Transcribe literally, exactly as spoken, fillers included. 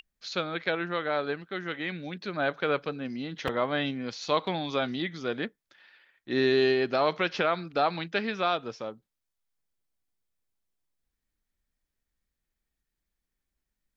Funcionando, eu quero jogar. Eu lembro que eu joguei muito na época da pandemia, a gente jogava em- só com os amigos ali. E dava pra tirar, dar muita risada, sabe?